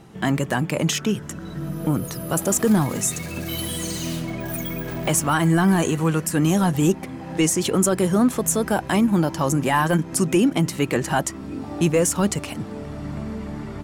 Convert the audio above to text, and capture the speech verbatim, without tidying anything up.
ein Gedanke entsteht. Und was das genau ist. Es war ein langer evolutionärer Weg, bis sich unser Gehirn vor circa hunderttausend Jahren zu dem entwickelt hat, wie wir es heute kennen.